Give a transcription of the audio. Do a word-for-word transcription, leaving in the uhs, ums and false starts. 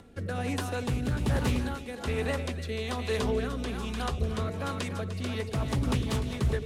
डाही सलीना करीना के तेरे पिछे आउंदे होया महीना तू ना कांदी बच्ची काबू नहीं आउंदी।